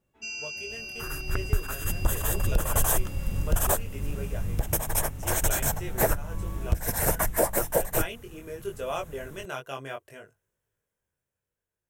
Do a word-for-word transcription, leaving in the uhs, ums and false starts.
वकिलांचे नीतीचे उल्लंघनाचे रोख लगाडचे मंजुरी ॾिनी वई आहे जीअं क्लाइंट जे वेझाह जो मुलाक़ो करणु या क्लाइंट ईमेल जो जवाबु ॾियण में नाकामयाब थियणु।